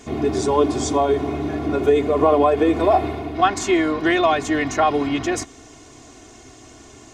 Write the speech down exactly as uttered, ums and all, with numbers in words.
They're designed to slow a vehicle, a runaway vehicle up. Once you realise you're in trouble, you just